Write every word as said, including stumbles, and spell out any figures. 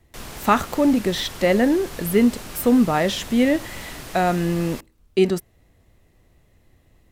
Fachkundige Stellen sind zum Beispiel ähm, Industrie